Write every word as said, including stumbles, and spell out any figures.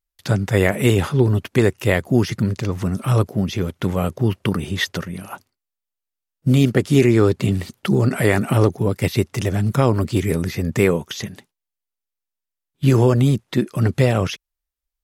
Kustantaja ei halunnut pelkkää kuusikymmentäluvun alkuun sijoittuvaa kulttuurihistoriaa. Niinpä kirjoitin tuon ajan alkua käsittelevän kaunokirjallisen teoksen. Juho Niitty on pääosin